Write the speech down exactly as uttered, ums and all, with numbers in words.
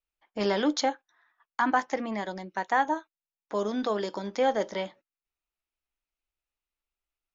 En la lucha, ambas terminaron empatadas por un doble conteo de tres.